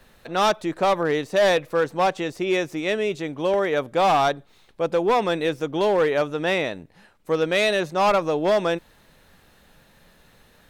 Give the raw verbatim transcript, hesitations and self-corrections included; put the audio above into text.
not to cover his head, for as much as he is the image and glory of God, but the woman is the glory of the man. For the man is not of the woman,